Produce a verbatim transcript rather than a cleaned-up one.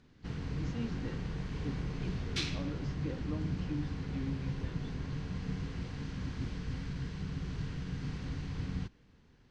He says that if outlets get long queues during exams.